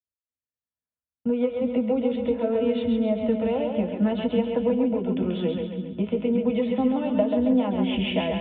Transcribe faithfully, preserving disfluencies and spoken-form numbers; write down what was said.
Ну, если ты будешь, ты говоришь мне все про этих, значит, я с тобой не буду дружить. Если ты не будешь со мной, даже меня защищать.